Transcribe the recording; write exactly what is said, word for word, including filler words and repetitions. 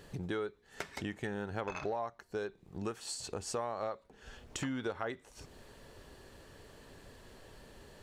You can do it. You can have a block that lifts a saw up to the height